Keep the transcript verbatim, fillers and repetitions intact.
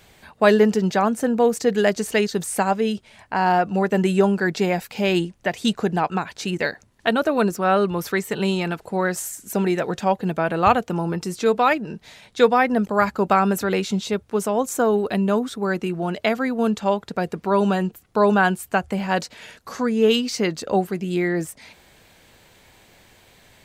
While Lyndon Johnson boasted legislative savvy uh, more than the younger J F K that he could not match either. Another one as well, most recently, and of course somebody that we're talking about a lot at the moment, is Joe Biden. Joe Biden and Barack Obama's relationship was also a noteworthy one. Everyone talked about the bromance, bromance that they had created over the years.